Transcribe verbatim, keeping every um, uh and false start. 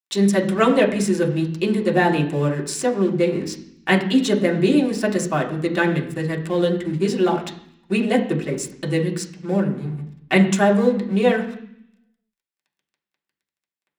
Chieftains had thrown their pieces of meat into the valley for several days, and each of them being satisfied with the diamonds that had fallen to his lot, we left the place the next morning, and travelled near